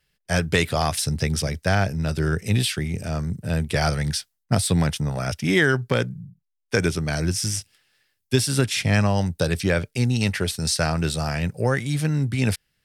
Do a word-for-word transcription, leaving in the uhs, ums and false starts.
at bake-offs and things like that and other industry um, uh, gatherings. Not so much in the last year, but that doesn't matter. This is this is a channel that if you have any interest in sound design or even being a